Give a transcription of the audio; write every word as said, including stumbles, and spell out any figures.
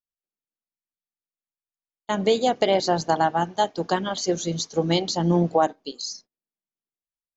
També hi ha preses de la banda tocant els seus instruments en un quart pis.